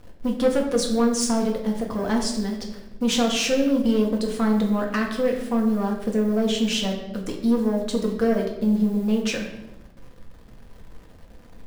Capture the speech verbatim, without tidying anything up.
we give up this one-sided ethical estimate, we shall surely be able to find a more accurate formula for the relationship of the evil to the good in human nature.